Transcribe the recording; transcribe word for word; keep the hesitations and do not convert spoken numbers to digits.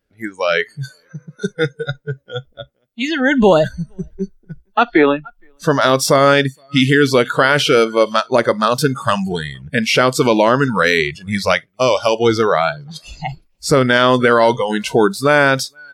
He's like... He's a rude boy. I feel him. From outside, he hears a crash of a, like a mountain crumbling and shouts of alarm and rage. And he's like, oh, Hellboy's arrived. Okay. So now they're all going towards that.